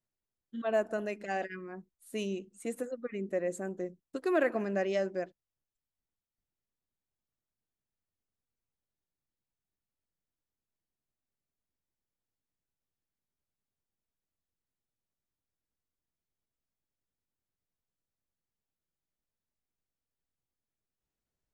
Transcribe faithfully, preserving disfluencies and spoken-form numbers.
Un maratón de K-drama. Sí, sí está súper interesante. ¿Tú qué me recomendarías ver?